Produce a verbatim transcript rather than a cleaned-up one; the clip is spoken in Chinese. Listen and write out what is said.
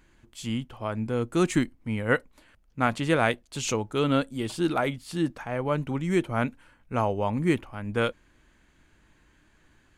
集团的歌曲《米儿》。那接下来这首歌呢，也是来自台湾独立乐团老王乐团的